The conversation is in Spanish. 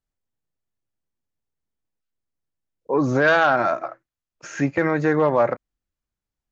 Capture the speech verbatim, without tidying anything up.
O sea, sí que no llego a barrer,